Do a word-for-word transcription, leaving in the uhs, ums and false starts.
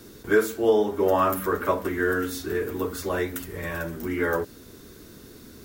This will go on for a couple of years, it looks like, and we are